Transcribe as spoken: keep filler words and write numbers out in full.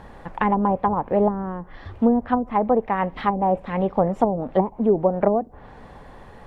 อนามัยตลอดเวลาเมื่อเข้าใช้บริการภายในสถานีขนส่งและอยู่บนรถ